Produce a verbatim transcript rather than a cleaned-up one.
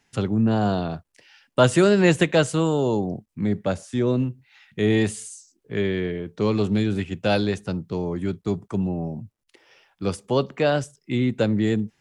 alguna pasión. En este caso, mi pasión es eh, todos los medios digitales, tanto YouTube como los podcasts, y también